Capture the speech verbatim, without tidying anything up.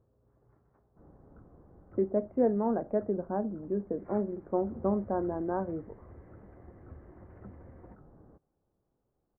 C'est actuellement la cathédrale du diocèse anglican d'Antananarivo.